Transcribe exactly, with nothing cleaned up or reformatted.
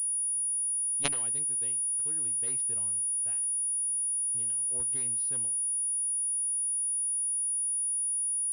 You know, I think that they clearly based it on that. You know, or games similar.